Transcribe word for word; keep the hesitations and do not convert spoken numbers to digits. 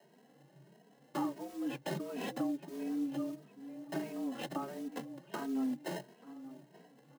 Algumas pessoas estão comendo em um restaurante à noite.